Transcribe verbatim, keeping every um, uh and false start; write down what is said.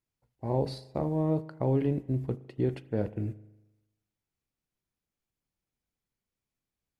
Baussauer Kaolin importiert werden.